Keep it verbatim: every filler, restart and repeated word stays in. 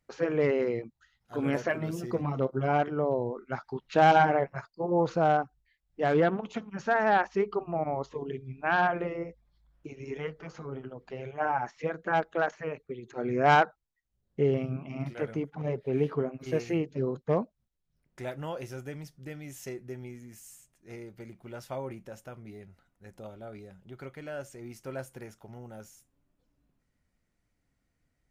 se le A lo comienza al ridículo, niño sí. como a doblar lo- las cucharas, las cosas, y había muchos mensajes así como subliminales y directos sobre lo que es la cierta clase de espiritualidad en, en este Claro. tipo de películas. No sé Eh, si te gustó. claro, no, esa es de mis, de mis, eh, de mis eh, películas favoritas también, de toda la vida. Yo creo que las he visto las tres como unas